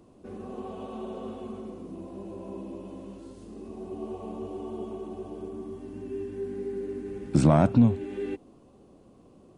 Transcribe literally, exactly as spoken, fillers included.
Zlatno